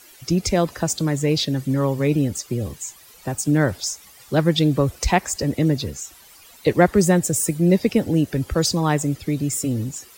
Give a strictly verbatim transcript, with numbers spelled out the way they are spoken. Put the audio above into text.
detailed customization of neural radiance fields, that's N E R Fs, leveraging both text and images. It represents a significant leap in personalizing three D scenes,